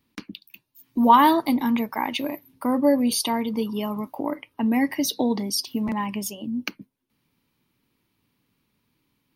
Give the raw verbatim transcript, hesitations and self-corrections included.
While an undergraduate, Gerber restarted the "Yale Record", America's oldest humor magazine.